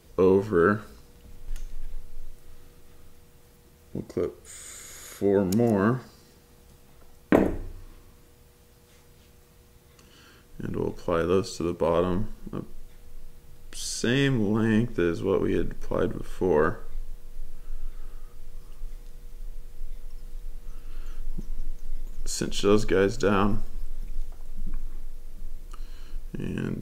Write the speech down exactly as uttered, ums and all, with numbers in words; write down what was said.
over, we'll clip four more, and we'll apply those to the bottom. Same length as what we had applied before. Cinch those guys down and